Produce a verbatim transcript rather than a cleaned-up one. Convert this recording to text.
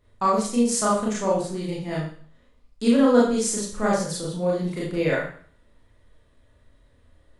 Augustine's self-control was leaving him. Even Olympias' presence was more than he could bear.